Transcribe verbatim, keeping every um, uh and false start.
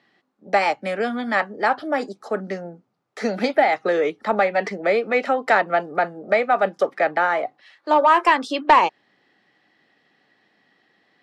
แบกในเรื่องนั้นแล้วทำไมอีกคนนึงถึงไม่แบกเลยทำไมมันถึงไม่ไม่เท่ากันมันมันไม่มาบรรจบกันได้อะเราว่าการที่แบก